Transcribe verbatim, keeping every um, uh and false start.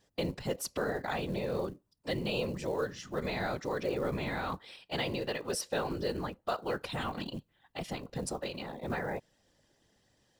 in Pittsburgh, I knew the name George Romero, George A. Romero, and I knew that it was filmed in like Butler County, I think, Pennsylvania. Am I right?